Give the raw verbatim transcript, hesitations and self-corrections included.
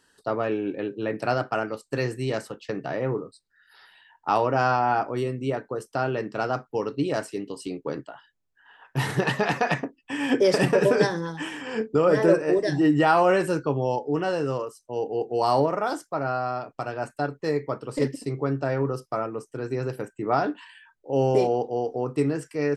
Estaba el, el, la entrada para los tres días ochenta euros. Ahora, hoy en día cuesta la entrada por día ciento cincuenta. Es un poco una, no, una entonces, locura. Ya ahora eso es como una de dos, o, o, o ahorras para, para gastarte cuatrocientos cincuenta euros para los tres días de festival, o, sí. o, o tienes que